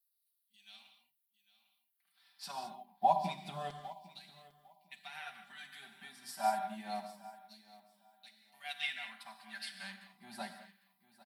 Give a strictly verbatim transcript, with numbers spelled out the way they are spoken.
You know? You know? So walk me through it. Walk me through it. If I have a really good business idea, like Bradley and I were talking yesterday. He was like,